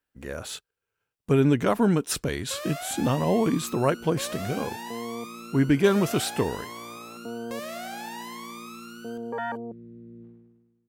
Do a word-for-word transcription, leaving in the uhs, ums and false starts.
I guess. But in the government space, it's not always the right place to go. We begin with a story.